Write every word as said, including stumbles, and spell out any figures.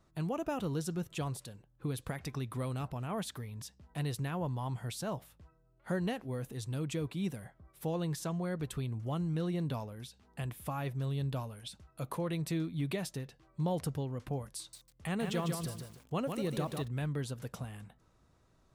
And what about Elizabeth Johnston, who has practically grown up on our screens and is now a mom herself? Her net worth is no joke either, falling somewhere between one million dollars and five million dollars, according to, you guessed it, multiple reports. Anna, Anna Johnston, Johnston, one of, one the, of the adopted, adopted members of the clan,